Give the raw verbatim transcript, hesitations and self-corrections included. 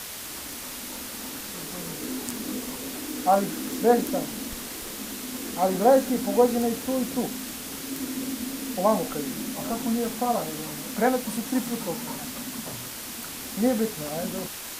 Ali, reći ali gledajte, pogođena i tu i tu. Ovamo kad je. A kako nije pala? Krenuti su tri puta. Nije bitno, ajde.